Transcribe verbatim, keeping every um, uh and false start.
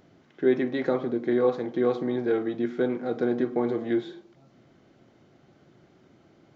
creativity comes with the chaos and chaos means there will be different alternative points of views